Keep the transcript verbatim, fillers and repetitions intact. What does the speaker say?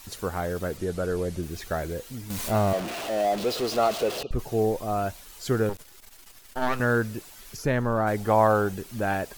for hire might be a better way to describe it. Mm-hmm. Um, and this was not the typical uh, sort of honored samurai guard that